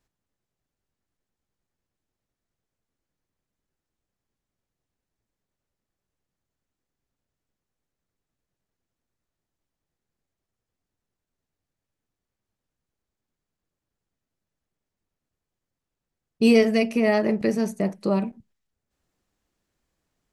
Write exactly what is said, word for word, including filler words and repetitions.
¿Y desde qué edad empezaste a actuar?